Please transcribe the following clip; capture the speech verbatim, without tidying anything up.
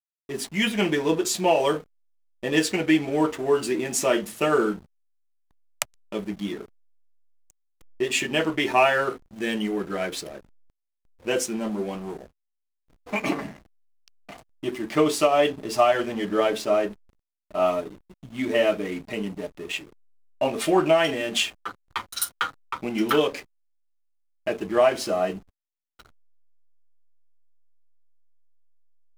it's usually going to be a little bit smaller, and it's going to be more towards the inside third of the gear. It should never be higher than your drive side. That's the number one rule. If your coast side is higher than your drive side, uh, you have a pinion depth issue. On the Ford nine inch, when you look at the drive side,